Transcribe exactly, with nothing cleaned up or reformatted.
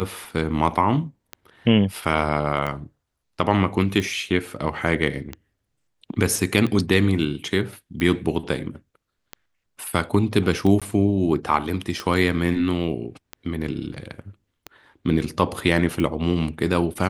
في مطعم. امم. ف طبعا ما كنتش شيف او حاجة يعني، بس كان قدامي الشيف بيطبخ دايما، فكنت بشوفه واتعلمت شوية منه، من ال... من الطبخ يعني في العموم كده، وفاهم